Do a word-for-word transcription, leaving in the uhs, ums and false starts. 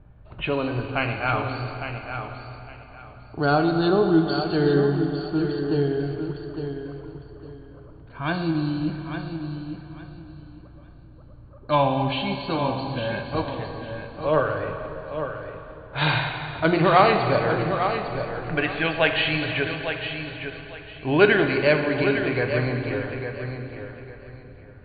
Chilling in this tiny house. Tiny house. Rowdy little rooster. Rooster. Rooster. Tiny. Tiny. Oh, she's so upset. Okay. Alright. Alright. I mean, her eyes better. I mean, her eyes better. But it feels like she's just like she's just literally every guinea pig I bring in here.